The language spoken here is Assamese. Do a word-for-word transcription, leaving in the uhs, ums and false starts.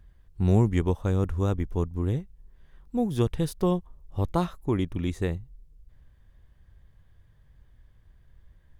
মোৰ ব্যৱসায়ত হোৱা বিপদবোৰে মোক যথেষ্ট হতাশ কৰি তুলিছে।